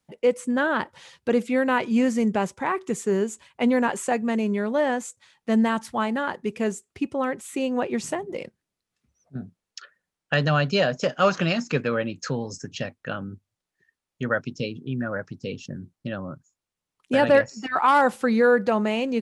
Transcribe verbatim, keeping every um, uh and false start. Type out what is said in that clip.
It's not. But if you're not using best practices and you're not segmenting your list, then that's why not, because people aren't seeing what you're sending. Hmm. I had no idea. I was going to ask you if there were any tools to check um, your reputation, email reputation, you know. Yeah, there, there are for your domain. You